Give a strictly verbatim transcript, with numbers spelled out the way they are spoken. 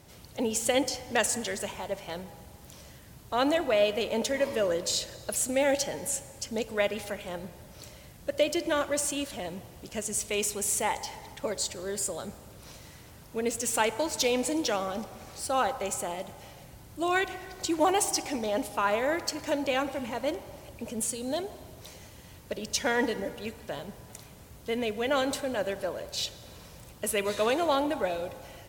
And he sent messengers ahead of him. On their way, they entered a village of Samaritans to make ready for him. But they did not receive him because his face was set towards Jerusalem. When his disciples, James and John, saw it, they said, "Lord, do you want us to command fire to come down from heaven and consume them?" But he turned and rebuked them. Then they went on to another village. As they were going along the road,